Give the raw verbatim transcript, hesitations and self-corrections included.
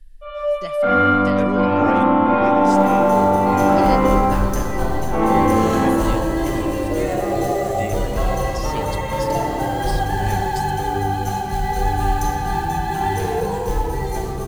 Definitely. They're all great.